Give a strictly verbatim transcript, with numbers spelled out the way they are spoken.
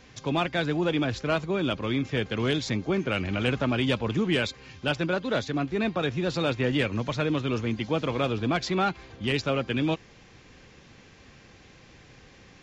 Las comarcas de Gúdar y Maestrazgo, en la provincia de Teruel, se encuentran en alerta amarilla por lluvias. Las temperaturas se mantienen parecidas a las de ayer. No pasaremos de los veinticuatro grados de máxima y a esta hora tenemos